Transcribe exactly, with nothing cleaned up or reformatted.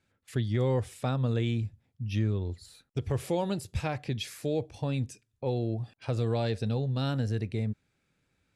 for your family jewels. The Performance Package four point oh has arrived, and oh man, is it a game.